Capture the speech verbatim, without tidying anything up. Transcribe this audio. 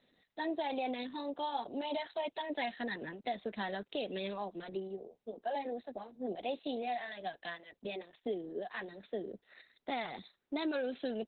ตั้งใจเรียนในห้องก็ไม่ได้ค่อยตั้งใจขนาดนั้นแต่สุดท้ายแล้วเกรดมันยังออกมาดีอยู่หนูก็เลยรู้สึกว่าหนูไม่ได้ซีเรียสอะไรกับการแบบเรียนหนังสืออ่านหนังสือ แต่ได้มารู้สึก